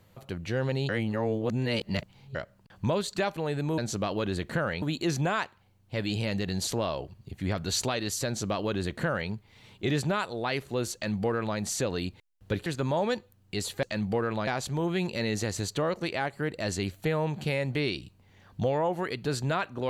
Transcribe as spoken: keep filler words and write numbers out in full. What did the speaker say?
of Germany or Europe. Most definitely the movie about what is occurring. The movie is not heavy-handed and slow. If you have the slightest sense about what is occurring, it is not lifeless and borderline silly, but here's the moment, is fast and borderline fast-moving and is as historically accurate as a film can be. Moreover, it does not glorify